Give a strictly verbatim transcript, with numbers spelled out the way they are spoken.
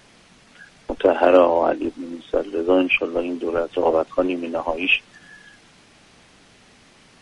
مطهره آقا علی بن موسی رضا انشالله این دوره از رقابت‌های نیمه نهاییش